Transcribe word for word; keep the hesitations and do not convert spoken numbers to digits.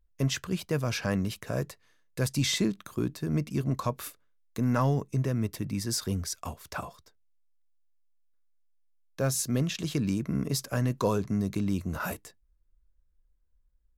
entspricht der Wahrscheinlichkeit, dass die Schildkröte mit ihrem Kopf genau in der Mitte dieses Rings auftaucht. Das menschliche Leben ist eine goldene Gelegenheit.